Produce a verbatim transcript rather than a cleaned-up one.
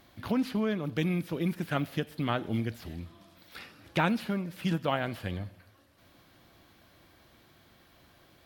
Grundschulen und bin so insgesamt vierzehn Mal umgezogen. Ganz schön viele Neuanfänge.